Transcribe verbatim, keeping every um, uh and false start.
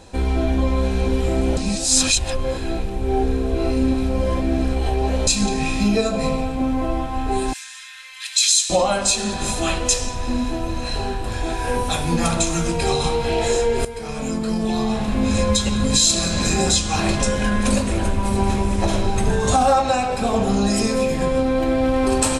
そしてyou to hear me. I just want you to fight. I'm not really gone. I've gotta go on to listen this right. I'm not gonna leave you.